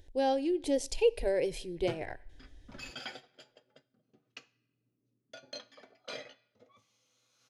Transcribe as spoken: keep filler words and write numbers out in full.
Well, you just take her if you dare.